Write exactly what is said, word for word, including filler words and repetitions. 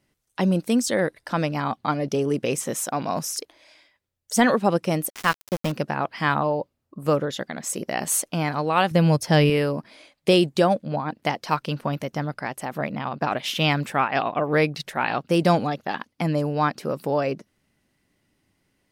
I mean, things are coming out on a daily basis almost. Senate Republicans have to think about how voters are going to see this. And a lot of them will tell you they don't want that talking point that Democrats have right now about a sham trial, a rigged trial. They don't like that, and they want to avoid